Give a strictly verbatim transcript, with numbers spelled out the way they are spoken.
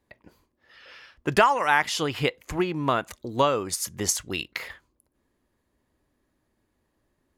The dollar actually hit three-month lows this week.